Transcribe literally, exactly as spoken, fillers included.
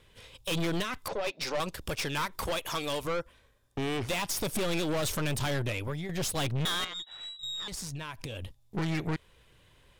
and you're not quite drunk, but you're not quite hungover, mm. that's the feeling it was for an entire day, where you're just like, man, this is not good. Were you, were